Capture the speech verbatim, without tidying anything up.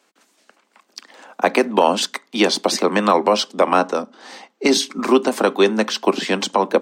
Aquest bosc, i especialment el bosc de Mata, és ruta freqüent d'excursions pel que